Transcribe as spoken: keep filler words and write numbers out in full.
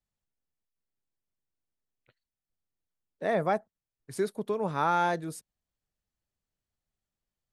É, vai. Você escutou no rádio.